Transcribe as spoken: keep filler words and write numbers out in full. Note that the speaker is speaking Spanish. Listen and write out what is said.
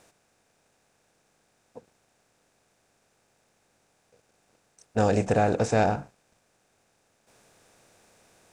No, literal, o sea,